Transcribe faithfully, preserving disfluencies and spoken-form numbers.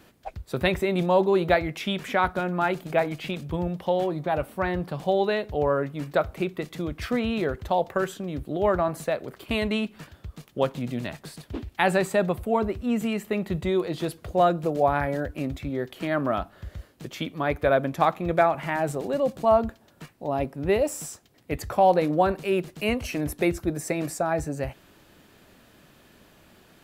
So thanks to IndyMogul, you got your cheap shotgun mic, you got your cheap boom pole, you've got a friend to hold it, or you've duct taped it to a tree or a tall person you've lured on set with candy. What do you do next? As I said before, the easiest thing to do is just plug the wire into your camera. The cheap mic that I've been talking about has a little plug like this. It's called a one eighth inch, and it's basically the same size as a